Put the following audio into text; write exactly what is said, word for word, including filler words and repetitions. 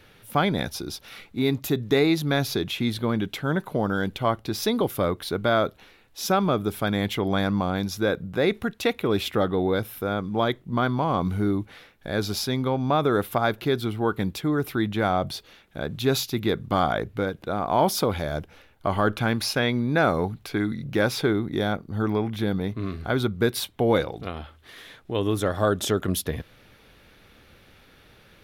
finances. In today's message, he's going to turn a corner and talk to single folks about some of the financial landmines that they particularly struggle with, um, like my mom, who, as a single mother of five kids, was working two or three jobs uh, just to get by, but uh, also had a hard time saying no to, guess who? Yeah, her little Jimmy. Mm. I was a bit spoiled. Uh, well, those are hard circumstances.